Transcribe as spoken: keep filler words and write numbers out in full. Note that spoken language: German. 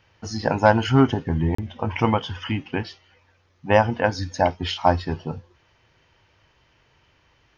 sich an seine Schulter gelehnt und schlummerte friedlich, während er sie zärtlich streichelte.